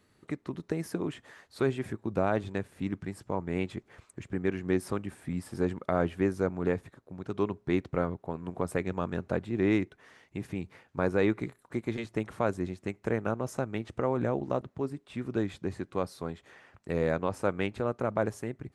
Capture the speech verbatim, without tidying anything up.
Porque tudo tem seus, suas dificuldades, né? Filho, principalmente. Os primeiros meses são difíceis. Às, às vezes a mulher fica com muita dor no peito, pra, não consegue amamentar direito. Enfim, mas aí o que, o que que a gente tem que fazer? A gente tem que treinar nossa mente para olhar o lado positivo das, das situações. É, a nossa mente, ela trabalha sempre